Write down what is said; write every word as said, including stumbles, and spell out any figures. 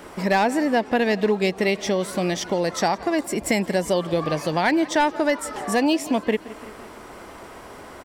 razreda prve, druge i treće osnovne škole Čakovec i Centra za odgoj i obrazovanje Čakovec. Za njih smo pripremili